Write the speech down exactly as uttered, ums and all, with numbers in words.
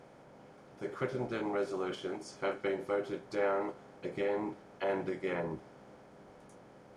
The Crittenden resolutions have been voted down again and again.